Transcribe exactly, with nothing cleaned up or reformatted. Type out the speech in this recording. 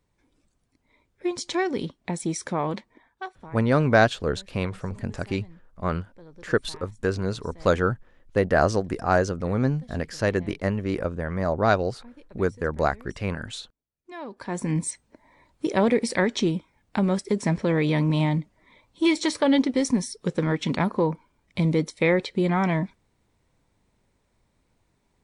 Prince Charlie, as he's called. When young bachelors came from Kentucky on trips of business or pleasure, they dazzled the eyes of the women and excited the envy of their male rivals with their black retainers. No, cousins. The elder is Archie, a most exemplary young man. He has just gone into business with a merchant uncle, and bids fair to be an honor.